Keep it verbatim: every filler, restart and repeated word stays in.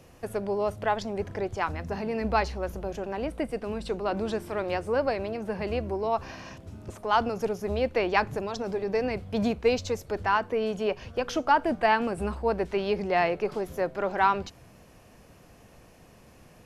Це було справжнім відкриттям. Я взагалі не бачила себе в журналістиці, тому що була дуже сором'язлива, і мені взагалі було складно зрозуміти, як це можна до людини підійти, щось питати її, як шукати теми, знаходити їх для якихось програм.